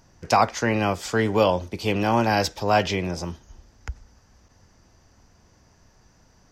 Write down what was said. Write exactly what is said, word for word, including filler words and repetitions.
The doctrine of free will became known as Pelagianism.